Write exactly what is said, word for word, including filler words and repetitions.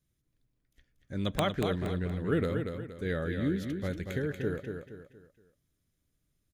In the popular manga Naruto, they are used by the character